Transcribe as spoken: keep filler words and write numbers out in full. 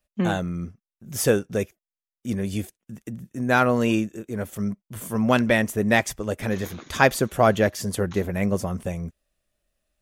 Mm. Um, so like, you know, you've not only, you know, from, from one band to the next, but like kind of different types of projects and sort of different angles on things.